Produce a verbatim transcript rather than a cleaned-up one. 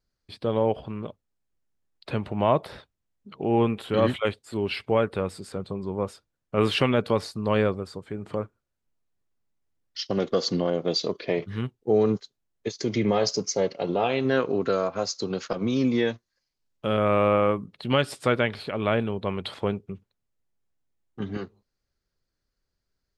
ich dann auch ein Tempomat und ja, Mhm. vielleicht so Sportassistent und sowas. Also schon etwas Neueres auf jeden Fall. Schon etwas Neueres, okay. Mhm. Und bist du die meiste Zeit alleine oder hast du eine Familie? Äh, die meiste Zeit eigentlich alleine oder mit Freunden. Mhm.